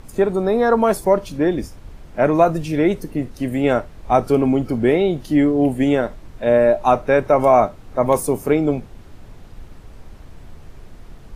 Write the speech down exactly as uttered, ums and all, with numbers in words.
O esquerdo nem era o mais forte deles. Era o lado direito que, que vinha atuando muito bem, que o Vinha é, até estava tava sofrendo um